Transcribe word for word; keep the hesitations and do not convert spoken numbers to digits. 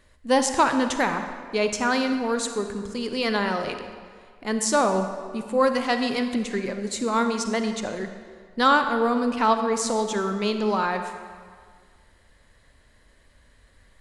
Thus caught in a trap, the Italian horse were completely annihilated. And so, before the heavy infantry of the two armies met each other, not a Roman cavalry soldier remained alive.